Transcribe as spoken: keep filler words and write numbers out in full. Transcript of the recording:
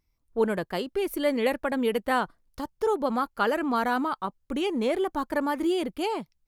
உன்னோட கைபேசில நிழற்படம் எடுத்தா, தத்ரூபமா, கலர் மாறாம, அப்படியே நேர்ல பாக்கற மாதிரியே இருக்கே...